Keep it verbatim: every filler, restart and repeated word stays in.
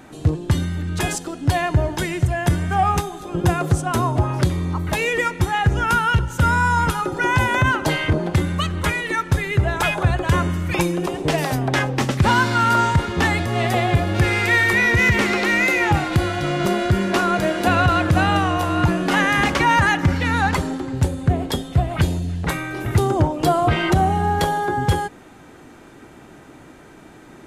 Just good memories and those love songs. I feel your presence all around. But will you be there when I'm feeling down? Come on, make me feel, Lord, Lord, Lord, like I should. Hey, hey, full of love.